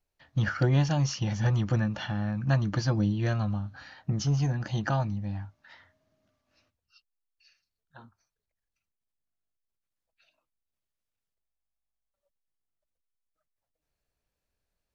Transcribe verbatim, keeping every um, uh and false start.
你合约上写着你不能谈，那你不是违约了吗？你经纪人可以告你的呀。啊，